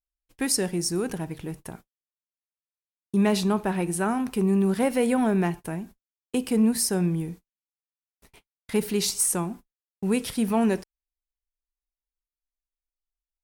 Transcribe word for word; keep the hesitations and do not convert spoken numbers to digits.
peut se résoudre avec le temps. Imaginons par exemple que nous nous réveillons un matin et que nous sommes mieux. Réfléchissons ou écrivons notre